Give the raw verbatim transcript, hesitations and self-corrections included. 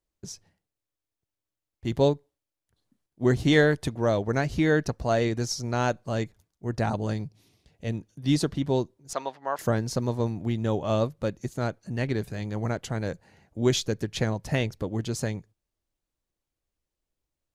People, we're here to grow. We're not here to play. This is not like we're dabbling. And these are people, some of them are friends, some of them we know of, but it's not a negative thing. And we're not trying to wish that their channel tanks, but we're just saying